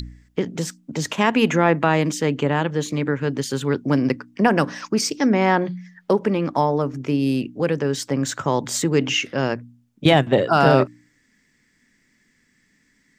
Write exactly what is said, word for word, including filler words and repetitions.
It, does does Cabby drive by and say, "Get out of this neighborhood"? This is where when the no no we see a man opening all of the what are those things called sewage? Uh, yeah, the, uh, the